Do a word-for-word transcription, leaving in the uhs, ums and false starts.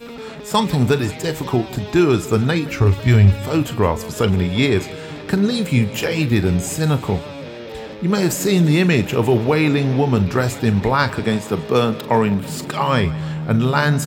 Something that is difficult to do, as the nature of viewing photographs for so many years can leave you jaded and cynical. You may have seen the image of a wailing woman dressed in black against a burnt orange sky and landscape